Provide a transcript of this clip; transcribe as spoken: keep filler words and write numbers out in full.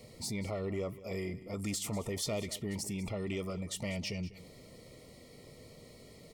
It's the entirety of a, at least from what they've said, experience the entirety of an expansion.